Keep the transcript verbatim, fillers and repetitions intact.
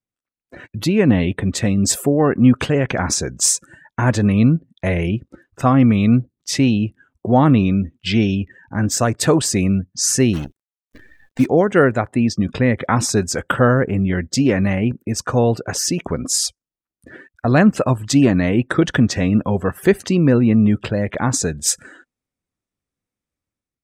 D N A contains four nucleic acids: adenine, A, thymine, T, guanine, G, and cytosine, C. The order that these nucleic acids occur in your D N A is called a sequence. A length of D N A could contain over fifty million nucleic acids,